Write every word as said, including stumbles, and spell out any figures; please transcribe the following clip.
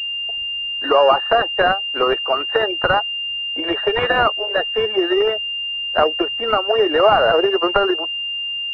lo avasalla, lo desconcentra y le genera una serie de autoestima muy elevada. Habría que preguntar al diputado